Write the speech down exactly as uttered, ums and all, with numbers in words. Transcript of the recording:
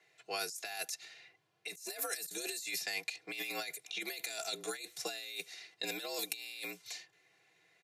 was that it's never as good as you think, meaning like you make a, a great play in the middle of a game,